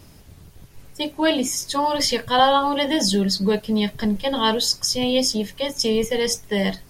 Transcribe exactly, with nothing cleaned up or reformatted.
Tikwal itett ur as-yeqqar ara ula d azul seg wakken yeqqen kan ɣer usteqsi i as-yefka d tili tra s-d-terr.